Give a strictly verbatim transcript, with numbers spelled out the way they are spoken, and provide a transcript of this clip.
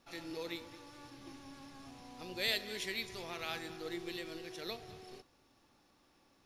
इंदौरी। हम गए अजमेर शरीफ तो वहाँ राहत इंदौरी मिले, मैंने कहा चलो